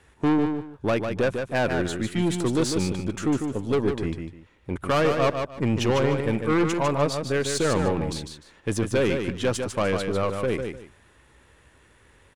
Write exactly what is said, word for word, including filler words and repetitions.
who, like deaf adders, refuse to listen to the truth of liberty, and cry up, enjoin, and urge on us their ceremonies, as if they could justify us without faith.